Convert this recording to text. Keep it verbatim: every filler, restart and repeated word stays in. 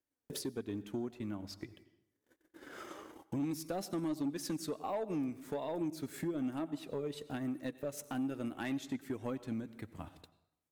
selbst über den Tod hinausgeht. Und um uns das nochmal so ein bisschen zu Augen, vor Augen zu führen, habe ich euch einen etwas anderen Einstieg für heute mitgebracht.